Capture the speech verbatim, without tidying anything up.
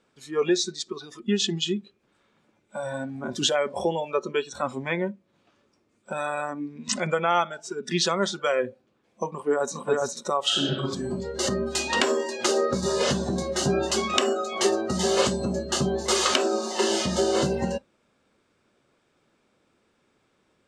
De violiste die speelt heel veel Ierse muziek. Um, en toen zijn we begonnen om dat een beetje te gaan vermengen. Um, en daarna met uh, drie zangers erbij. Ook nog weer uit, nog weer uit totaal verschillende culturen.